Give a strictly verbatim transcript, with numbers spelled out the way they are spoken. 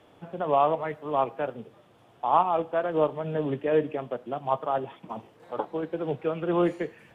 ഭാഗമായിട്ടുള്ള ആൾക്കാരുണ്ട്. ആ ആൾക്കാരെ ഗവൺമെന്റിനെ വിളിക്കാതിരിക്കാൻ പറ്റില്ല. മാത്രമല്ല അവിടെ പോയിട്ട് മുഖ്യമന്ത്രി പോയിട്ട്